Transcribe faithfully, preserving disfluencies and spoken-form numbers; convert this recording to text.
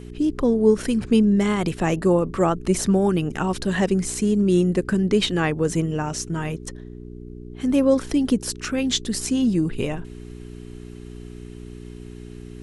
People will think me mad if I go abroad this morning after having seen me in the condition I was in last night, and they will think it strange to see you here.